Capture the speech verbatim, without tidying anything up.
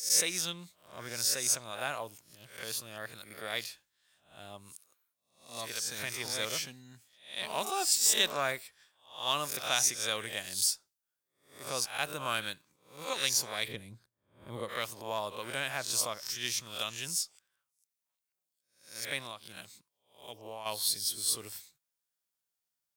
season. Are we going to see something like that? I'll, you know, personally, I reckon that'd be great. Um, love get plenty of Zelda. Yeah, I'd love to get like one of the classic Zelda games, because at the moment we've got Link's Awakening and we've got Breath of the Wild, but we don't have just like traditional dungeons. It's been like, you know, a while since we've sort of